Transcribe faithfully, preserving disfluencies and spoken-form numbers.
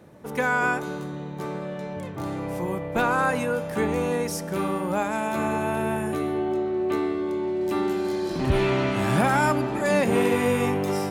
God, for by your grace go I, I will praise.